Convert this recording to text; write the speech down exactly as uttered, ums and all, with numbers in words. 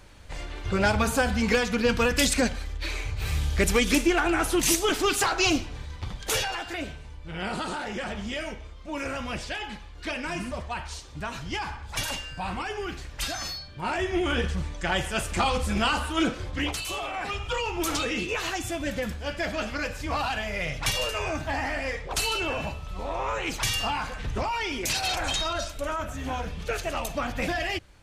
Până ar mă sar din grajdurile împărătești că... că-ți voi gândi la nasul cu vârful sabiei până la trei. Ah, iar eu pun rămășag că n-ai să o faci. Da? Ia! Ba mai mult! Mai mult! Că ai să-ți cauți nasul prin corpul drumului! Ia, hai să vedem! Te văd, frățioare! Unu! Unu! Doi! Ah, doi! Stați, fraților! Dă-te la o parte! Ferei!